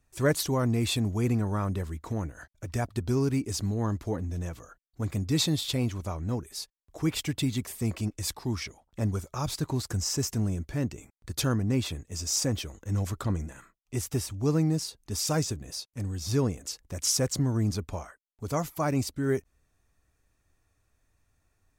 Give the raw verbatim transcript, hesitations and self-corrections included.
Threats to our nation waiting around every corner. Adaptability is more important than ever. When conditions change without notice, quick strategic thinking is crucial. And with obstacles consistently impending, determination is essential in overcoming them. It's this willingness, decisiveness, and resilience that sets Marines apart. With our fighting spirit...